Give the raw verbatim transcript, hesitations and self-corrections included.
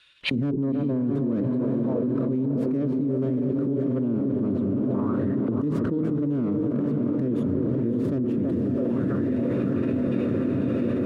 She had not long to wait. The Queen scarcely remained a quarter of an hour at Mazarin. But this quarter of an hour, expectation, was essential to her.